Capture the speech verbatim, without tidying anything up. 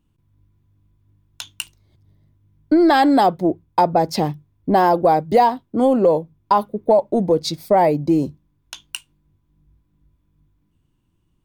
Nnanna bu abacha na agwa bịa n'ụlọ akwụkwọ ụbọchị Fraịde.